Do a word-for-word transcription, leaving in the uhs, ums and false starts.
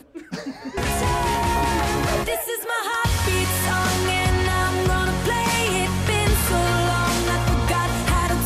This is my heartbeat song and I'm gonna play it. Been so long I forgot how to